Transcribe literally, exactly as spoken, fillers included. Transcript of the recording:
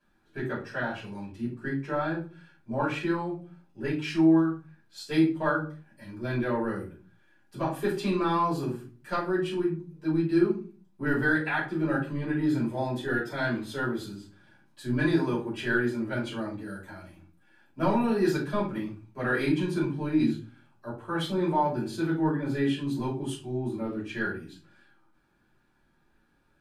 to pick up trash along Deep Creek Drive, Marsh Hill, Lakeshore, State Park, and Glendale Road. It's about fifteen miles of coverage we, that we do. We are very active in our communities and volunteer our time and services to many of the local charities and events around Garrett County. Not only as a company, but our agents and employees are personally involved in civic organizations, local schools, and other charities.